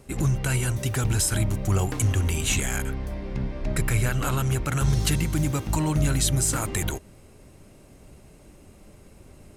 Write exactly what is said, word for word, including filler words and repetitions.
Di untayan tiga belas ribu pulau Indonesia, kekayaan alamnya pernah menjadi penyebab kolonialisme saat itu.